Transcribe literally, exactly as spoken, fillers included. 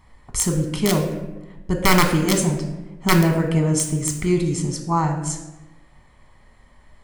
So we kill, but then if he isn't, he'll never give us these beauties as wives.